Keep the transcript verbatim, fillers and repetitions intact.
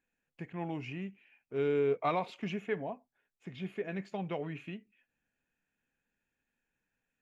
Technologie. Euh, alors, ce que j'ai fait, moi, c'est que j'ai fait un extender Wi-Fi